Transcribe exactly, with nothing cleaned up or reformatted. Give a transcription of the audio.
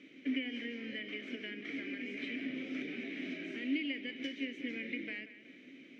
Gallery ఉందండి సుడాన్కి సంబంధించి. అన్ని లెదర్తో చేసినవండి బ్యాగ్.